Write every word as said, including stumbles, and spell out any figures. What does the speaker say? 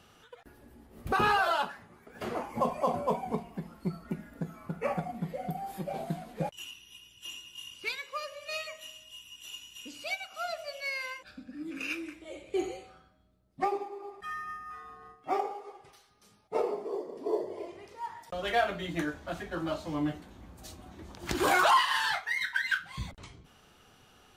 Oh, they gotta be here. I think they're messing with me.